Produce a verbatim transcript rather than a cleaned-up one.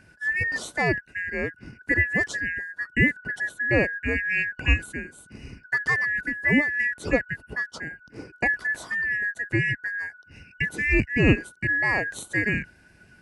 Understand, Peter, that unfortunately the Earth does not go in places. Economy development to agriculture and continuing development into it knows in large city.